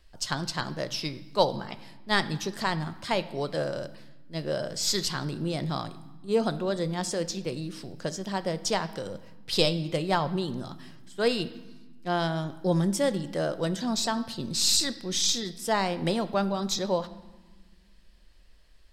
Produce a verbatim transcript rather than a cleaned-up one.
常常的去购买。那你去看啊，泰国的那个市场里面哈，也有很多人家设计的衣服，可是它的价格便宜的要命啊。所以呃，我们这里的文创商品是不是在没有观光之后